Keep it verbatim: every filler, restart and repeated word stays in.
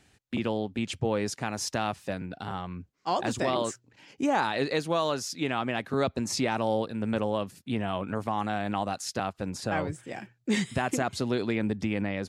Beatle, Beach Boys kind of stuff, and um, all the as things. well, yeah, as well as you know, I mean, I grew up in Seattle in the middle of you know Nirvana and all that stuff, and so I was, yeah, that's absolutely in the D N A as